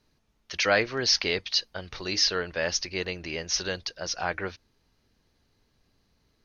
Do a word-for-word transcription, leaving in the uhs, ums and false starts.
The driver escaped and police are investigating the incident as aggravated.